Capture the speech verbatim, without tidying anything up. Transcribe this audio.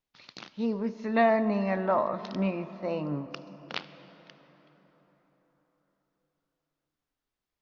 He was learning a lot of new things.